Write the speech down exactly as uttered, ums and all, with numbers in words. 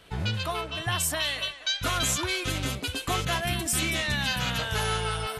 con clase, con swing, con cadencia.